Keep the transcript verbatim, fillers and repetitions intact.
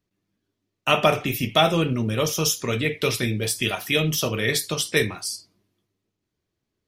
Ha participado en numerosos proyectos de investigación sobre estos temas.